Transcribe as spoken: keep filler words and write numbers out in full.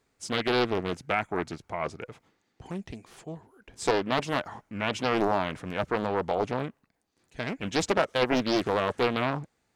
It's negative, and when it's backwards, it's positive. Pointing forward. So imagine that imaginary line from the upper and lower ball joint. Okay. And just about every vehicle out there now